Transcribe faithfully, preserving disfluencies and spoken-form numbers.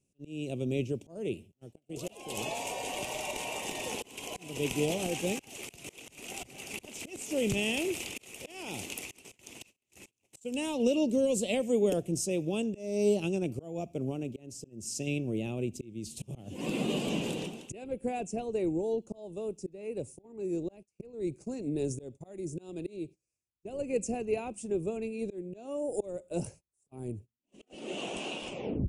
of a major party in our country's history. That's a big deal, I think. That's history, man. Yeah. So now little girls everywhere can say, one day I'm going to grow up and run against an insane reality T V star. Democrats held a roll call vote today to formally elect Hillary Clinton as their party's nominee. Delegates had the option of voting either no or, ugh, fine.